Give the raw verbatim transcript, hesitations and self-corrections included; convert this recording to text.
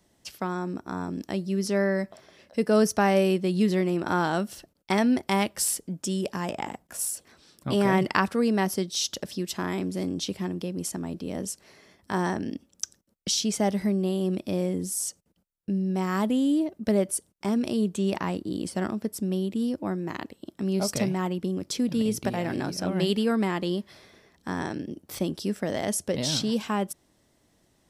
from um, a user who goes by the username of M X D I X. Okay. And after we messaged a few times and she kind of gave me some ideas, um, she said her name is Maddie, but it's M A D I E. So I don't know if it's Maddie or Maddie. I'm used okay. to Maddie being with two D's, but I don't know. So right. Maddie or Maddie, um, thank you for this. But yeah. she had